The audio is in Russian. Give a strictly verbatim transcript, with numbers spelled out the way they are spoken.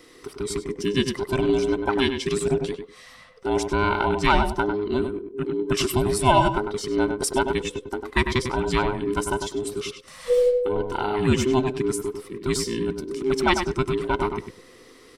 То есть это дети, которым нужно понять через руки. Потому что аудиалов там, ну, большинство визуала там, то есть им надо посмотреть, что там какая-то часть аудиала им достаточно услышать. Вот, а и очень много кинестетов. То есть математика от этого не хватает.